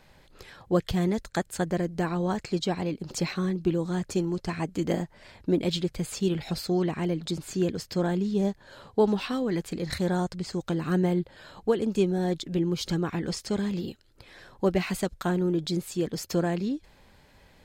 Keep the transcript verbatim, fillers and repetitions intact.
وكانت قد صدرت دعوات لجعل الامتحان بلغات متعددة من أجل تسهيل الحصول على الجنسية الأسترالية ومحاولة الانخراط بسوق العمل والاندماج بالمجتمع الأسترالي. وبحسب قانون الجنسية الأسترالي